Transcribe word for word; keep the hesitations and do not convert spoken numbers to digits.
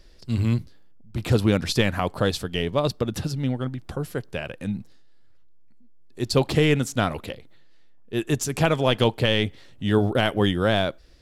mm-hmm. because we understand how Christ forgave us, but it doesn't mean we're going to be perfect at it. And it's okay and it's not okay. It, it's kind of like, okay, you're at where you're at.